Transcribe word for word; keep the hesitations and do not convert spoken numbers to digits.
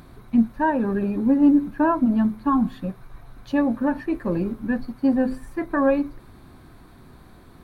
Entirely within Vermilion Township geographically, but it is a separate